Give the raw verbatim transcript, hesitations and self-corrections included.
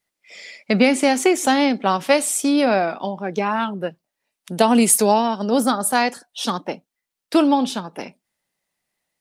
Eh bien, c'est assez simple. En fait, si, heu, on regarde dans l'histoire, nos ancêtres chantaient. Tout le monde chantait.